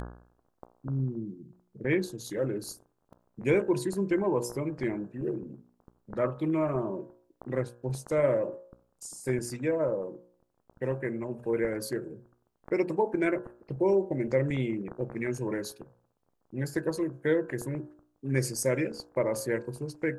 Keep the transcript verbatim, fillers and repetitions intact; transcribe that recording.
Mm, redes sociales. Ya de por sí es un tema bastante amplio y darte una respuesta sencilla, creo que no podría decirlo. Pero te puedo opinar, te puedo comentar mi opinión sobre esto. En este caso, creo que son necesarias para ciertos aspectos